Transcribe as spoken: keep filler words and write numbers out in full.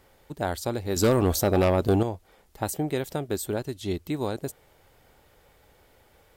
او در سال هزار و نهصد و نود و نه تصمیم گرفتن به صورت جدی وارد